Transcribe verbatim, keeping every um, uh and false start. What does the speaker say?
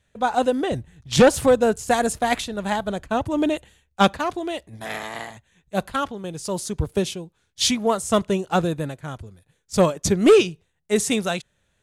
by other men just for the satisfaction of having a compliment. A compliment? Nah. A compliment is so superficial. She wants something other than a compliment. So to me, it seems like